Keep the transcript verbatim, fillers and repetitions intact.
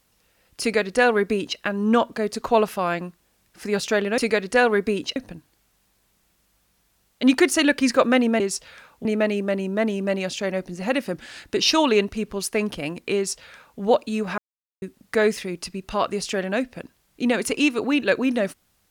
to go to Delray Beach and not go to qualifying for the Australian Open, to go to Delray Beach Open. And you could say, look, he's got many, many, many, many, many, many, many Australian Opens ahead of him. But surely in people's thinking is what you have to go through to be part of the Australian Open. You know, it's even, we, look, we know